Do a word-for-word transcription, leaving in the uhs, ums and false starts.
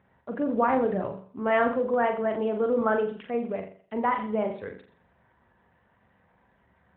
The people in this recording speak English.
A good while ago, my Uncle Glegg lent me a little money to trade with, and that has answered.